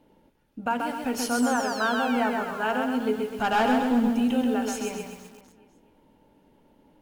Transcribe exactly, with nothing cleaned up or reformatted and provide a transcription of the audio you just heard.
Varias personas armadas le abordaron y le dispararon un tiro en la sien.